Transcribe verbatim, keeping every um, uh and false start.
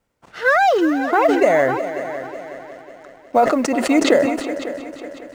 Hi! Hi there! Welcome to the future.